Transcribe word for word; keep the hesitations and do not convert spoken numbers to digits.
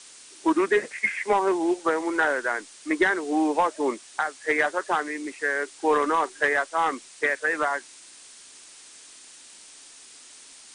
حدود شش ماه حقوق بهمون ندادن. میگن حقوقاتون از هیئت‌ها تامین میشه، کرونا هیئت‌ها هم هیئت‌های